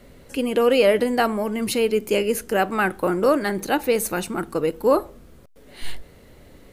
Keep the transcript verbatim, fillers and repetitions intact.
Skin ಇರೋರು ಎರಡರಿಂದ ಮೂರು ನಿಮಿಷ ಈ ರೀತಿಯಾಗಿ ಸ್ಕ್ರಬ್ ಮಾಡಿಕೊಂಡು ನಂತರ ಫೇಸ್ ವಾಶ್ ಮಾಡ್ಕೋಬೇಕು.